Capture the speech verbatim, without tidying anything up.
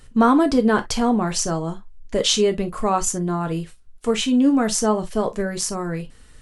Mama did not tell Marcella that she had been cross and naughty, for she knew Marcella felt very sorry.